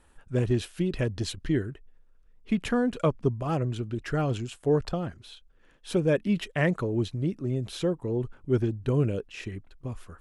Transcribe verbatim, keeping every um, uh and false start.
that his feet had disappeared, he turned up the bottoms of the trousers four times, so that each ankle was neatly encircled with a donut-shaped buffer.